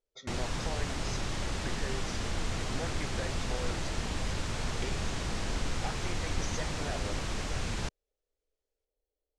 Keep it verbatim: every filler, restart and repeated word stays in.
some more coins, because one of your things was, if after you beat the second level,